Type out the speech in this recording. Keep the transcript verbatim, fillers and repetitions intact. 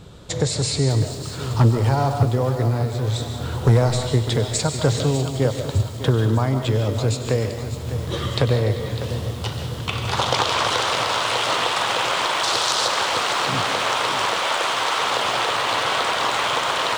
On behalf of the organizers, we ask you to accept this little gift to remind you of this day today.